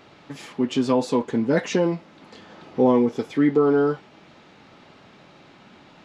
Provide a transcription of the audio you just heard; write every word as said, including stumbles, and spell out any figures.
which is also convection, along with a three burner.